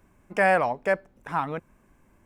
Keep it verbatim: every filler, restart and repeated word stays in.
แกเหรอแกหาเงิน